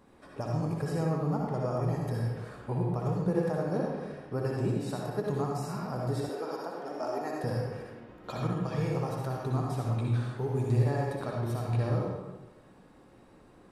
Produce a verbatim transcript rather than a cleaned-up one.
ළමු එකසිය අනූතුනක් ලබාගෙන ඇත. ඔහු පළමු පෙර තරඟ වලදී ශතක තුනක් සහ අර්ධශතක හතක් ලබාගෙන ඇත. කඩුළු පහේ අවස්ථා තුනක් සමගින් ඔහු විජය ඇති කඩුළු සංඛ්‍යාව